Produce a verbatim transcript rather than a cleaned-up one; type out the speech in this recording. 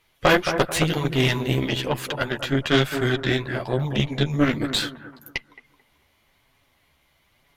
Beim Spazierengehen nehme ich oft eine Tüte für den herumliegenden Müll mit.